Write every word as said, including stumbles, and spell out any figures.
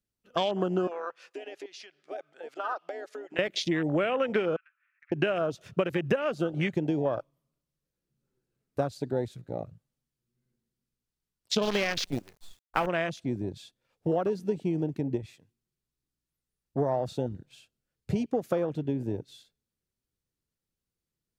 on manure, then if it should, if not bear fruit next year, well and good, if it does. But if it doesn't, you can do what? That's the grace of God. So let me ask you this. I want to ask you this. What is the human condition? We're all sinners. People fail to do this.